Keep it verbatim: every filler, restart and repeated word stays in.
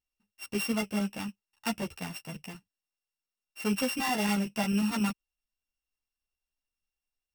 Spisovatelka a podcasterka. Současná realita mnoha